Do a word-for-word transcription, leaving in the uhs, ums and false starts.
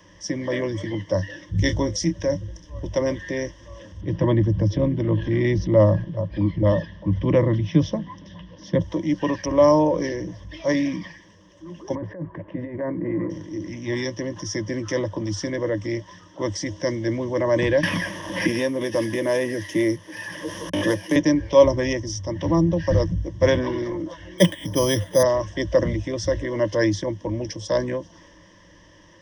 sin mayor dificultad, que coexista justamente esta manifestación de lo que es la, la, la cultura religiosa, ¿cierto? Y por otro lado, eh, hay comerciantes que llegan eh, y evidentemente se tienen que dar las condiciones para que coexistan de muy buena manera, pidiéndole también a ellos que respeten todas las medidas que se están tomando para, para el éxito de esta fiesta religiosa, que es una tradición por muchos años